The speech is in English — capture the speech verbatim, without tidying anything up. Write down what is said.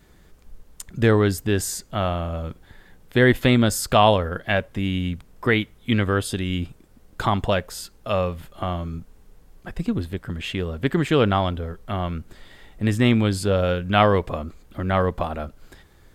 there was this uh, very famous scholar at the great university complex of, um, I think it was Vikramashila, Vikramashila Nalanda, um, and his name was uh, Naropa or Naropada.